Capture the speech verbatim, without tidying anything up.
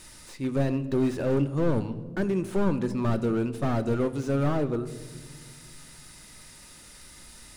He went to his own home and informed his mother and father of his arrival.